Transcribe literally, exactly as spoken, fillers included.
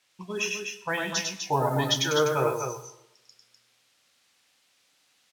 English, French, or a mixture of both.